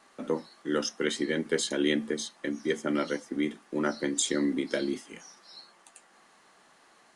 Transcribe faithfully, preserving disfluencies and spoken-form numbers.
Los presidentes salientes empiezan a recibir una pensión vitalicia.